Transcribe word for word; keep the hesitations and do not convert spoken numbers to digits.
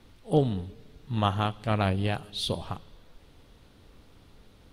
Om Mahakaraya Soha.